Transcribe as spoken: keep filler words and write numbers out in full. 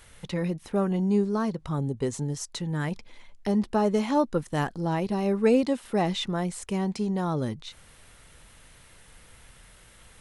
had thrown a new light upon the business tonight, and by the help of that light I arrayed afresh my scanty knowledge.